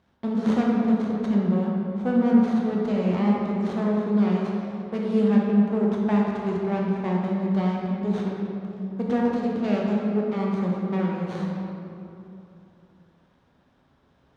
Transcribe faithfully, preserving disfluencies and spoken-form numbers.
And the seventh of September, four months to a day after the sorrowful night when he had been brought back to his grandfather in a dying condition, the doctor declared that he would answer for Marius.